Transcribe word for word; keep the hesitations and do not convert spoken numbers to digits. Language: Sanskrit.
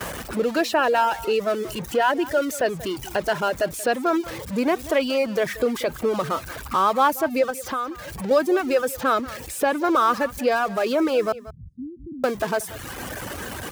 मृगशाला एवम् इत्यादिकं सन्ति अतः तत्सर्वं दिनत्रये द्रष्टुं शक्नुमः आवासव्यवस्थां भोजनव्यवस्थां सर्वम् आहत्य वयमेव